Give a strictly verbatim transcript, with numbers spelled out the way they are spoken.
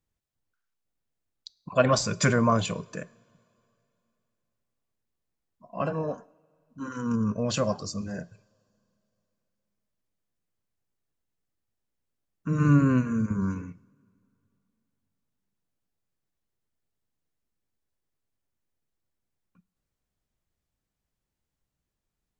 わかりますトゥルーマンショーって。あれも、うん、面白かったですよね。うーん。